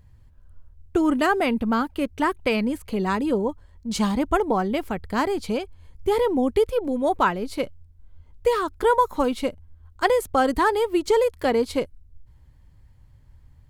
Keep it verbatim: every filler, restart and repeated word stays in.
ટુર્નામેન્ટમાં કેટલાક ટેનિસ ખેલાડીઓ જ્યારે પણ બોલને ફટકારે છે ત્યારે મોટેથી બૂમો પાડે છે. તે આક્રમક હોય છે અને સ્પર્ધાને વિચલિત કરે છે.